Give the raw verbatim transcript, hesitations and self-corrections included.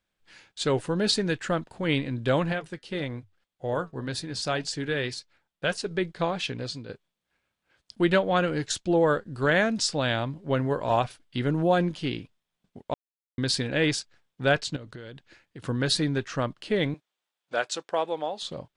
So if we're missing the trump queen and don't have the king, or we're missing a side suit ace, that's a big caution, isn't it? We don't want to explore Grand Slam when we're off even one key. We're missing an ace, that's no good. If we're missing the trump king, that's a problem also.